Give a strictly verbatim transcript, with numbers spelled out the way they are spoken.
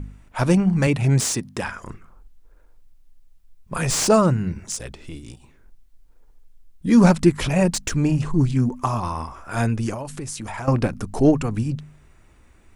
Having made him sit down, "My son," said he, "you have declared to me who you are, and the office you held at the court of Egypt.